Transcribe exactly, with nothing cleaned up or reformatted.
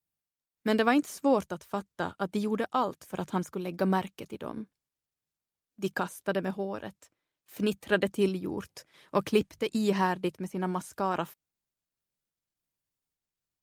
Men det var inte svårt att fatta att de gjorde allt för att han skulle lägga märke till dem. De kastade med håret, fnittrade tillgjort och klippte ihärdigt med sina mascara.